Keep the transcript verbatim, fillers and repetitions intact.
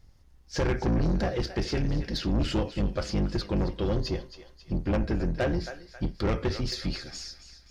Se recomienda especialmente su uso en pacientes con ortodoncia, implantes dentales y prótesis fijas.